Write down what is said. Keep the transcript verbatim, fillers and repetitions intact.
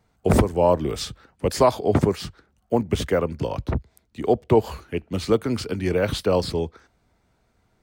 of verwaarloos, wat slagoffers onbeskermd laat. Die optog het mislukkings in die regstelsel